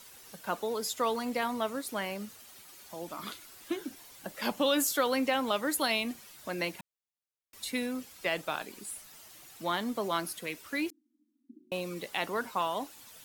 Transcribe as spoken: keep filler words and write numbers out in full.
A couple is strolling down Lover's Lane. Hold on. A couple is strolling down Lover's Lane when they come to two dead bodies. One belongs to a priest named Edward Hall,